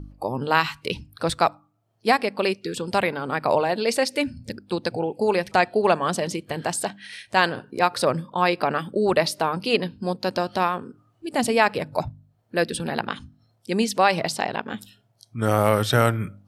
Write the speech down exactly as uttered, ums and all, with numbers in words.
jääkiekkoon lähti? Koska jääkiekko liittyy sun tarinaan aika oleellisesti. Te tuutte kuulijat tai kuulemaan sen sitten tässä tämän jakson aikana uudestaankin. Mutta tota, miten se jääkiekko löytyi sun elämään? Ja missä vaiheessa elämää? No se on